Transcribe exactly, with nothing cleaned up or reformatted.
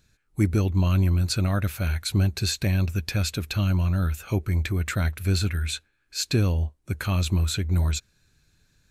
We build monuments and artifacts meant to stand the test of time on Earth, hoping to attract visitors. Still, the cosmos ignores